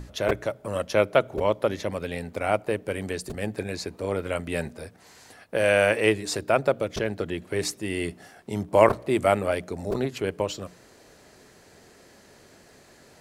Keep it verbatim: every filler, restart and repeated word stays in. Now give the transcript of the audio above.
cerca una certa quota, diciamo, delle entrate per investimenti nel settore dell'ambiente eh, e il settanta per cento di questi importi vanno ai comuni, cioè possono